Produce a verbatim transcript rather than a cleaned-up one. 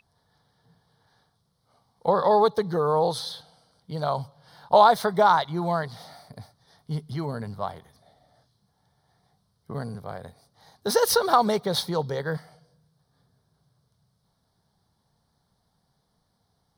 Or, or with the girls, you know, oh, I forgot, you weren't, you, you weren't invited. You weren't invited. Does that somehow make us feel bigger?